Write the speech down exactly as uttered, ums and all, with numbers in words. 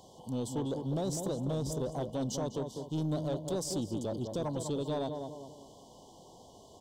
eh, sul Mestre Mestre agganciato in eh, classifica. Il Teramo si regala